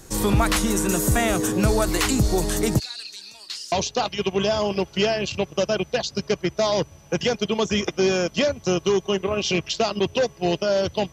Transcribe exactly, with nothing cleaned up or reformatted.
For my kids and the fam, no other equal. It gotta be more. Ao estádio do Bolhão, no Piães, no verdadeiro teste de capital, diante, de uma, de, diante do Coimbrões, que está no topo da competição.